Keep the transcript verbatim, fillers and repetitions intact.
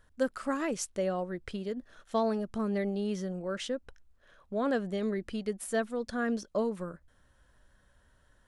"The Christ," they all repeated, falling upon their knees in worship. One of them repeated several times over,